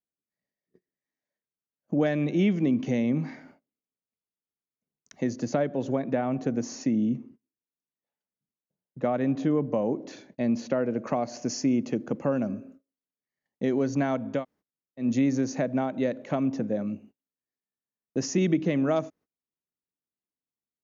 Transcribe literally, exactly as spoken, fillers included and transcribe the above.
When evening came, his disciples went down to the sea, got into a boat, and started across the sea to Capernaum. It was now dark, and Jesus had not yet come to them. The sea became rough,